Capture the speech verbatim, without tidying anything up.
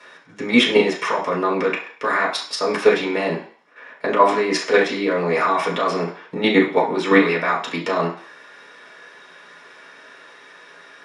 The mutineers proper numbered perhaps some thirty men, and of these thirty only half a dozen knew what was really about to be done.